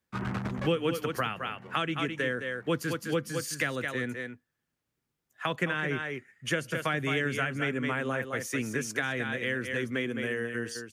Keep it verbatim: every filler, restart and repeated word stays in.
What, what's, what's the problem? problem? How do you How get, do you there? get there? What's his, what's his, what's his skeleton? skeleton? How can, How can I justify, justify the errors I've made in my life by seeing this guy and the errors they've made in theirs?